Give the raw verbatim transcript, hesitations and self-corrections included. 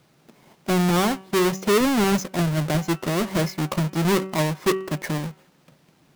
And now he was tailing us on a bicycle as we continued our foot patrol.